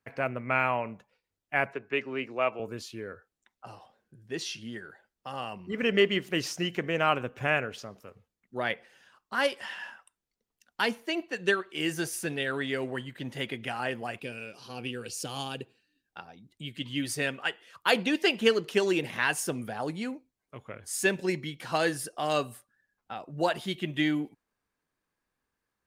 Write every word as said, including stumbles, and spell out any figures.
on the mound at the big league level this year? Oh, this year. Um, Even if maybe if they sneak him in out of the pen or something. Right. I I think that there is a scenario where you can take a guy like a Javier Assad. Uh, you could use him. I, I do think Caleb Killian has some value. Okay. Simply because of uh, what he can do